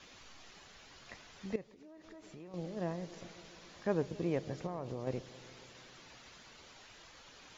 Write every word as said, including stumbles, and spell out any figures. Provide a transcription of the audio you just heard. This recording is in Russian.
Сбер, ты говоришь красиво, мне нравится. Когда ты приятные слова говоришь.